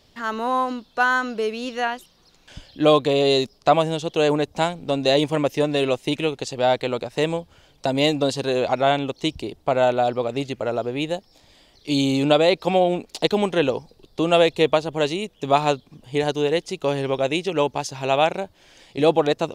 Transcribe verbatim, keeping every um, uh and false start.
Jamón, pan, bebidas. Lo que estamos haciendo nosotros es un stand donde hay información de los ciclos, que se vea qué es lo que hacemos, también donde se harán los tickets para la, el bocadillo y para la bebida. Y una vez como un, es como un reloj, tú una vez que pasas por allí te vas a giras a tu derecha y coges el bocadillo, luego pasas a la barra y luego por esta